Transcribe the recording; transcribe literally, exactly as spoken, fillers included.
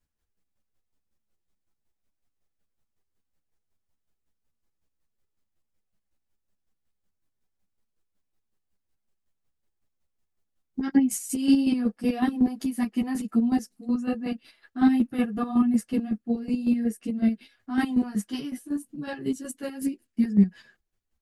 Ay, sí, o que, ay, no, que saquen así como excusas de, ay, perdón, es que no he podido, es que no he, ay, no, es que estas, mejor dicho, estoy así, Dios mío.